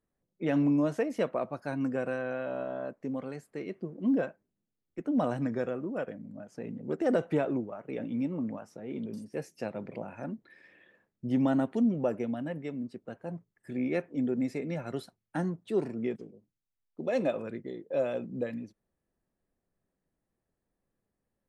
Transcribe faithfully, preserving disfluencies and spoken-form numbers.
Yang menguasai siapa? Apakah negara Timor Leste itu? Enggak. Itu malah negara luar yang menguasainya. Berarti ada pihak luar yang ingin menguasai Indonesia secara berlahan. Gimana pun bagaimana dia menciptakan create Indonesia ini harus hancur gitu loh. Kebayang nggak, Bari, kayak, eh, Dani?